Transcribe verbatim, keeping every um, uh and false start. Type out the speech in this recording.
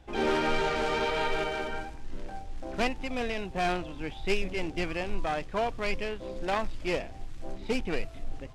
twenty million pounds was received in dividend by cooperators last year. See to it